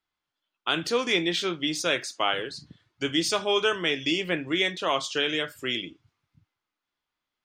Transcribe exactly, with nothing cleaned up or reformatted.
Until the initial visa expires, the visa holder may leave and re-enter Australia freely.